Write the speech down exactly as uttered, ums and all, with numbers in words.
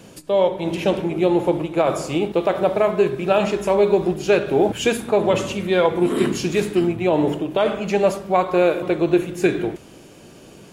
sto pięćdziesiąt milionów obligacji, to tak naprawdę w bilansie całego budżetu wszystko właściwie oprócz tych trzydziestu milionów tutaj idzie na spłatę tego deficytu.